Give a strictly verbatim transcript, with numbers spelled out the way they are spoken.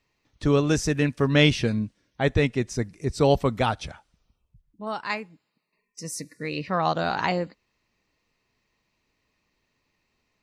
to elicit information, I think it's a it's all for gotcha. Well, I disagree, Geraldo. I